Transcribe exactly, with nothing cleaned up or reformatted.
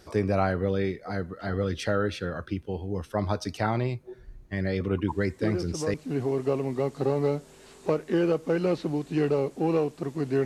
thing that I really I, I really cherish are, are people who are from Hudson County and are able to do great things and stay.